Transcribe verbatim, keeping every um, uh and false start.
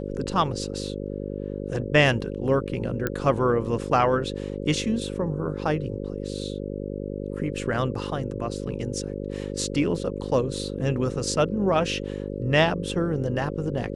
the Thomasus. That bandit lurking under cover of the flowers issues from her hiding place, creeps round behind the bustling insect, steals up close, and with a sudden rush, nabs her in the nape of the neck.